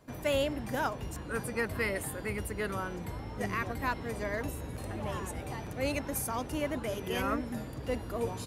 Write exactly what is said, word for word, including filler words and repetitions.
famed goat. That's a good face. I think it's a good one. The apricot preserves, amazing. When you get the salty of the bacon, yeah. the goat